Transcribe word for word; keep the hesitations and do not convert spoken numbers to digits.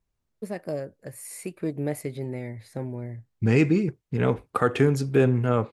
There's like a, a secret message in there somewhere. Maybe, you know, cartoons have been uh,